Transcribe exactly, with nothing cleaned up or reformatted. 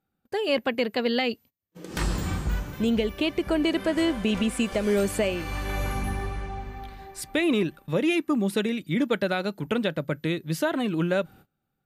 ஏற்பட்டிருக்கவில்லை. நீங்கள் கேட்டுக்கொண்டிருப்பது பிபிசி தமிழோசை. ஸ்பெயினில் வரி ஏய்ப்பு மோசடியில் ஈடுபட்டதாக குற்றஞ்சாட்டப்பட்டு விசாரணையில் உள்ள